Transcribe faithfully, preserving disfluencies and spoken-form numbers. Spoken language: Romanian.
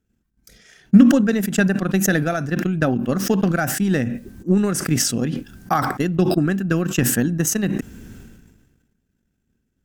Nu pot beneficia de protecția legală a dreptului de autor fotografiile unor scrisori, acte, documente de orice fel, desene